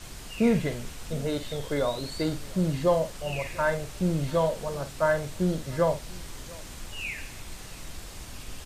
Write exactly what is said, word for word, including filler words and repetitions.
Pidgin in Haitian Creole. You say pigeon one more time, pigeon one last time, pigeon.